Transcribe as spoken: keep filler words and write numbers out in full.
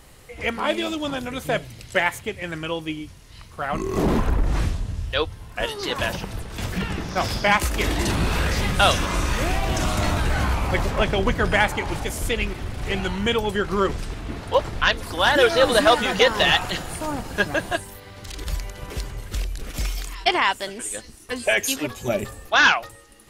Am I the only one that noticed that basket in the middle of the crowd? Nope, I didn't see a basket. No, basket. Oh. Like, like a wicker basket was just sitting in the middle of your group. Well, I'm glad I was able to help you get that. It happens. Excellent play. Wow.